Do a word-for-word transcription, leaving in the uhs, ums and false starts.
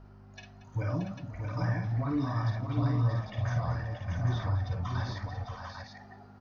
Well, well, I have one last play left to try to try to classic.